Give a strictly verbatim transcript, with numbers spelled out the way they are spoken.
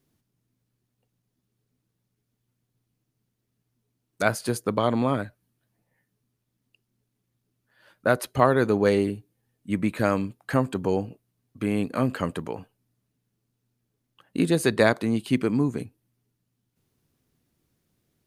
That's just the bottom line. That's part of the way you become comfortable being uncomfortable. You just adapt and you keep it moving.